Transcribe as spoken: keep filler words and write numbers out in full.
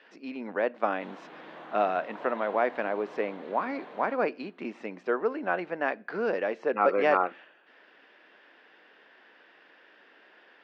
Eating red vines uh, in front of my wife, and I was saying, why why do I eat these things? They're really not even that good. I said, no, but yet... Not.